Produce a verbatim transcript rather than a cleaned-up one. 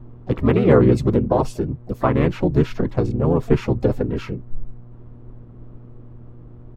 Like many areas within Boston, the financial district has no official definition.